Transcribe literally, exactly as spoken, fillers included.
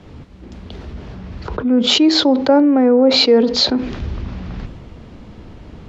включи султан моего сердца